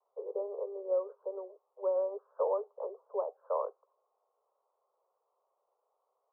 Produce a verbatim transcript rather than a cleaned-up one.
sitting in the ocean wearing shorts and sweatshorts.